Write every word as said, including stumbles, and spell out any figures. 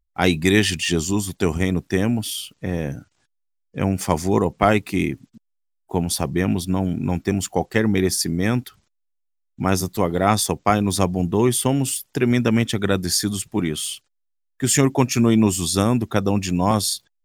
a Igreja de Jesus, o teu reino temos. É, é um favor, ó Pai, que, como sabemos, não, não temos qualquer merecimento, mas a tua graça, ó Pai, nos abundou e somos tremendamente agradecidos por isso. Que o Senhor continue nos usando, cada um de nós,